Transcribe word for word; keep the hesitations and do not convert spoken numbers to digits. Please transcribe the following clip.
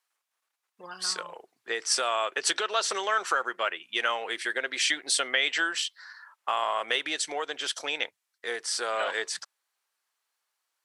Wow. So it's uh, it's a good lesson to learn for everybody. You know, if you're going to be shooting some majors, uh, maybe it's more than just cleaning. It's uh, yeah. it's